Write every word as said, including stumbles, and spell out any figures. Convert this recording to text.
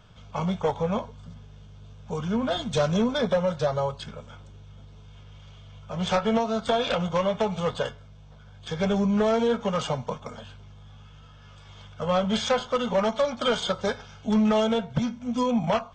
আমি কখনো পড়িও নাই, জানিও না, এটা আমার জানাও ছিল না। আমি স্বাধীনতা চাই, আমি গণতন্ত্র চাই, সেখানে উন্নয়নের কোনো সম্পর্ক নাই। এবং আমি বিশ্বাস করি গণতন্ত্রের সাথে উন্নয়নের বিন্দু মাত্র